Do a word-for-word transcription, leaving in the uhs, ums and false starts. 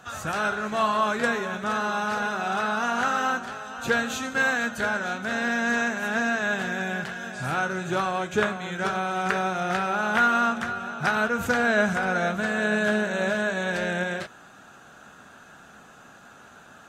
سرمایه من چشم ترمه، هر جا که میرم حرف حرمه.